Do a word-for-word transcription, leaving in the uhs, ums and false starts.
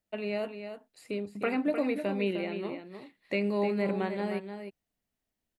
En realidad, sí. Por ejemplo, con mi familia, ¿no? Tengo una hermana de